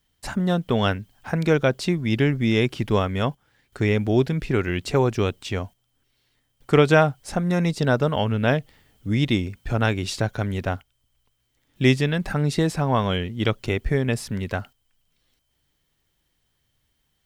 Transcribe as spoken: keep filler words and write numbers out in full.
삼 년 동안 한결같이 위를 위해 기도하며 그의 모든 필요를 채워주었지요. 그러자 삼 년이 지나던 어느 날 윌이 변하기 시작합니다. 리즈는 당시의 상황을 이렇게 표현했습니다.